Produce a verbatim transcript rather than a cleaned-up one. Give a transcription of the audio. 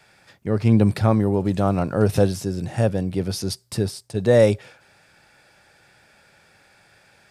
Your kingdom come, your will be done on earth as it is in heaven. Give us this today